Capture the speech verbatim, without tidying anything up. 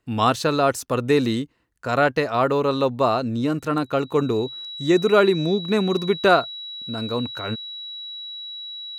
Martial arts ಸ್ಪರ್ಧೆಲಿ karate ಆಡೋರಲ್ಲೊಬ್ಬ ನಿಯಂತ್ರಣ ಕಳ್ಕೊಂಡು ಎದುರಾಳಿ ಮೂಗ್ನೇ ಮುರ್ದ್ಬಿಟ್ಟ, ನಂಗವ್ನ್ ಕಂಡ್ರೇ ಭಯ.